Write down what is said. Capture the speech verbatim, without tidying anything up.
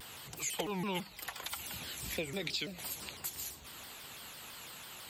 sorunu çözmek için